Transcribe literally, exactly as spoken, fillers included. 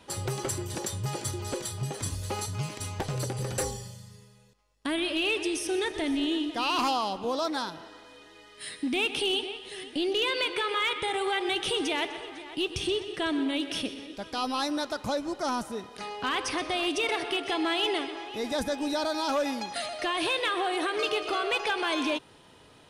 अरे ए जी सुना तनी का हो बोलो ना। देखी इंडिया में कमाए तो रउआ नहीं जात, ये ठीक काम नहीं खे। तो कमाई ना तो खैबू कहाँ से? अच्छा तो एजे रह के कमाई ना, एजे से गुजारा ना होई। काहे ना होई, हमनी के कमे कमाइल जाई।